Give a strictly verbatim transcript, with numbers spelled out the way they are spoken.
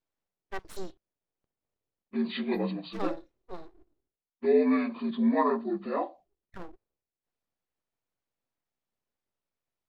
맞지? 응, 지구를 마지막 세대? 응, 응. 너는 그 동물을 볼 테야?